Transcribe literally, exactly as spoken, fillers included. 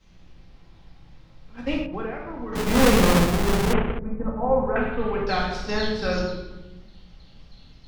I think whatever we're doing, we can all wrestle with that sense of